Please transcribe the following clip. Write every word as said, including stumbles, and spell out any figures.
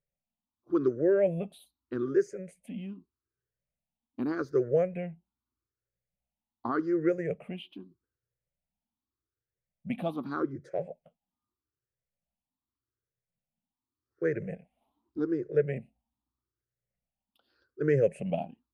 when the world looks and listens to you and has the wonder, are you really a Christian? Because of how you talk. Wait a minute. Let me, let me, let me help somebody.